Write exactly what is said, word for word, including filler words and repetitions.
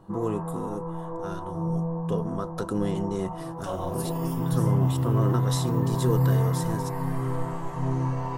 暴力、あの、と全く無縁で、あの、その人のなんか心理状態をセンス